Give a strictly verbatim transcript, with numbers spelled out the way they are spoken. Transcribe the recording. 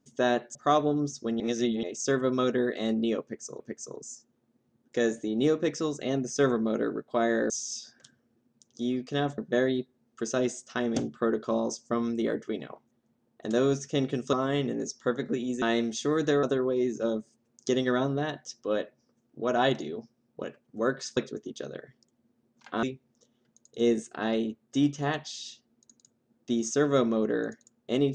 that problems when you're using a servo motor and NeoPixel pixels, because the NeoPixels and the servo motor require you can have very precise timing protocols from the Arduino, and those can conflict and it's perfectly easy. I'm sure there are other ways of getting around that, but what I do, what works with each other, um, is I detach the servo motor any